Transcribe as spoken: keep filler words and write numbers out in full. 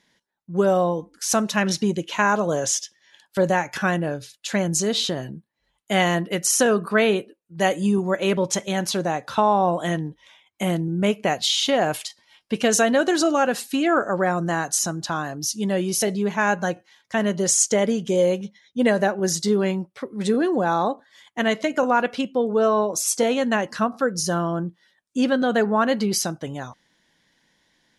will sometimes be the catalyst for that kind of transition. And it's so great that you were able to answer that call and, and make that shift, because I know there's a lot of fear around that sometimes. You know, you said you had like kind of this steady gig, you know, that was doing, doing well. And I think a lot of people will stay in that comfort zone, even though they want to do something else.